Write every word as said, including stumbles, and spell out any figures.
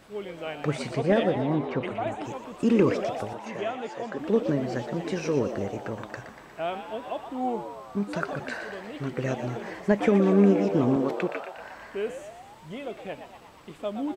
Пусть дырявый, но он тепленький. И легкий получается. Если плотно вязать, он тяжелый для ребенка. Ну так вот наглядно. На темном не видно, но вот тут